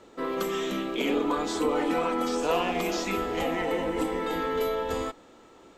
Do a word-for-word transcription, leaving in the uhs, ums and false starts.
Ilman suojat saisi